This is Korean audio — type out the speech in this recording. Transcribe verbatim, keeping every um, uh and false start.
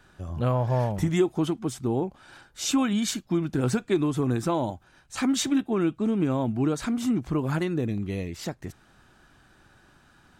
어허. 드디어 고속버스도 시월 이십구일부터 여섯 개 노선에서 삼십 일권을 끊으면 무려 삼십육 퍼센트가 할인되는 게 시작됐어요.